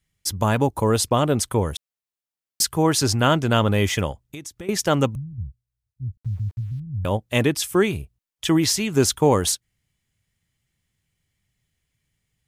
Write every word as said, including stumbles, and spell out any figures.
Bible Correspondence Course. This course is non-denominational. It's based on the Bible and it's free. To receive this course,